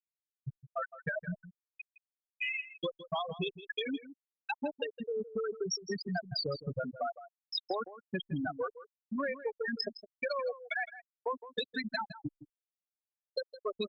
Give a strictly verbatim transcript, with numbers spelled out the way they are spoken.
This episode was done by Sports History Network. We're able to go back. This thing down.